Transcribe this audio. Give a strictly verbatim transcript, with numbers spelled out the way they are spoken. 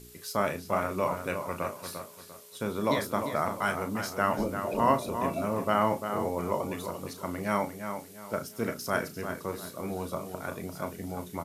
excited by a lot of their products. So there's a lot of stuff that I've either missed out on in the past or didn't know about, or a lot of new stuff that's coming out that still excites me because I'm always up for adding something more to my